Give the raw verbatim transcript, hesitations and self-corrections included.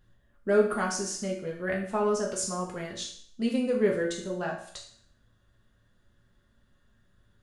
Road crosses Snake River and follows up a small branch, leaving the river to the left.